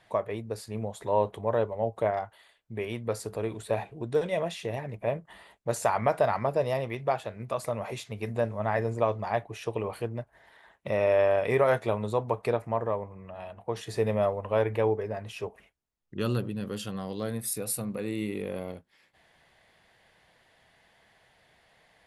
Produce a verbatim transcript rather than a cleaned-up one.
موقع بعيد بس ليه مواصلات، ومرة يبقى موقع بعيد بس طريقه سهل، والدنيا ماشية يعني، فاهم؟ بس عامة عامة يعني بعيد بقى عشان انت اصلا وحشني جدا، وانا عايز انزل اقعد معاك والشغل واخدنا. آه ايه رأيك لو نظبط كده في مرة ونخش سينما ونغير جو بعيد عن الشغل؟ يلا بينا يا باشا، انا والله نفسي اصلا بقالي